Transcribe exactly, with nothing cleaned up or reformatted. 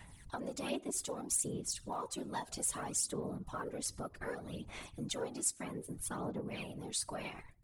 On the day the storm ceased, Walter left his high stool and ponderous book early and joined his friends in solid array in their square.